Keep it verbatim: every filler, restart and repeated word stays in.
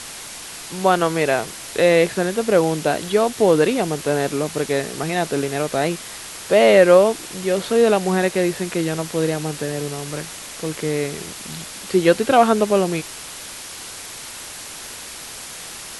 Bueno, mira, eh, excelente pregunta. Yo podría mantenerlo, porque imagínate, el dinero está ahí. Pero yo soy de las mujeres que dicen que yo no podría mantener un hombre. Porque si yo estoy trabajando por lo mío,